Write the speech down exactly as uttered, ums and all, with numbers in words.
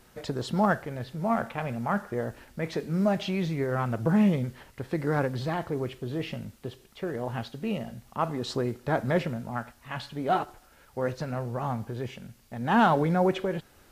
to this mark, and this mark, having a mark there, makes it much easier on the brain to figure out exactly which position this material has to be in. Obviously, that measurement mark has to be up, or it's in the wrong position. And now we know which way to